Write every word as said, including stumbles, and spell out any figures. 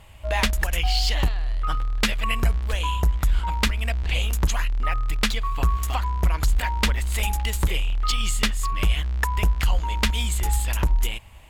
back where they should. I'm living in the rain, I'm bringing the pain. Try not to give a fuck, but I'm stuck with the same disdain. Jesus, man, they call me Mises and I'm dead.